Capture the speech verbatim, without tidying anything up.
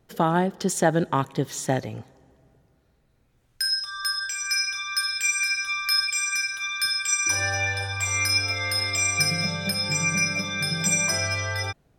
five to seven octave setting.